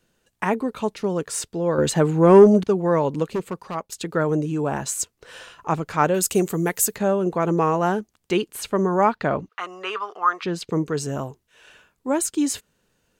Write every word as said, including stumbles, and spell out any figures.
Agricultural explorers have roamed the world looking for crops to grow in the U S. Avocados came from Mexico and Guatemala, dates from Morocco, and navel oranges from Brazil. Ruskey's